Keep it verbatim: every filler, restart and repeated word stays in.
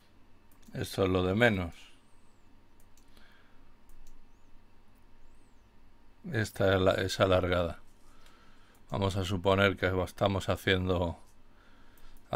Eso es lo de menos. Esta es, la, es alargada. Vamos a suponer que estamos haciendo